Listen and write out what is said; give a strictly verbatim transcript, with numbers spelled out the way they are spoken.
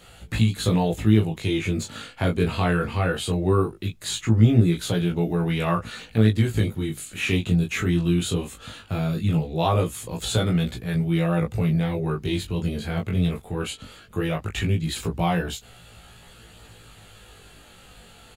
peaks on all three of occasions have been higher and higher. So we're extremely excited about where we are. And I do think we've shaken the tree loose of, uh, you know, a lot of, of sentiment. And we are at a point now where base building is happening. And of course, great opportunities for buyers.